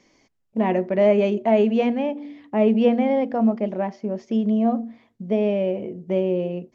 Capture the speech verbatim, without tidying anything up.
Claro, pero ahí, ahí ahí viene, ahí viene como que el raciocinio de, de